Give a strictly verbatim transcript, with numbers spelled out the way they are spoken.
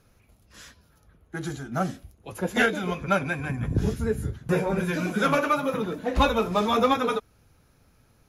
え、ちょちょ、何お疲れ様です。いや、ちょっと待って、何何何何おつです。待って待って待って待って待って待って待って待って待って待って待って。